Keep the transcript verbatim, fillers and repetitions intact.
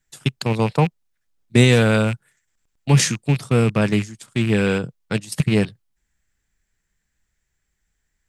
fruits de temps en temps. Mais euh, moi, je suis contre euh, bah, les jus de fruits euh, industriels.